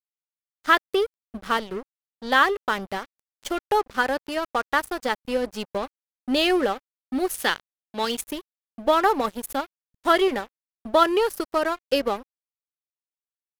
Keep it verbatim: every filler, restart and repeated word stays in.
ହାତୀ, ଭାଲୁ, ଲାଲ ପାଣ୍ଡା, ଛୋଟ ଭାରତୀୟ କଟାସ ଜାତୀୟ ଜୀବ, ନେଉଳ, ମୂଷା, ମଇଁଷି, ବଣ ମହିଷ, ହରିଣ, ବନ୍ୟ ଶୂକର ଏବଂ